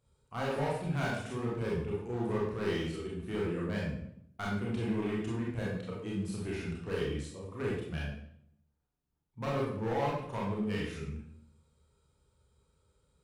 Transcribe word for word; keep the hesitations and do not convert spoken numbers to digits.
I have often had to repent of over-praise of inferior men, and continually to repent of insufficient praise of great men, but of broad condemnation